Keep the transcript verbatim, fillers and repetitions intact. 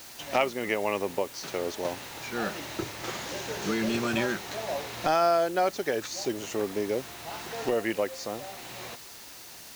I was going to get one of the books too as well. Sure. Do your name on here? Uh, no, it's okay. It's signature would be good. Wherever you'd like to sign.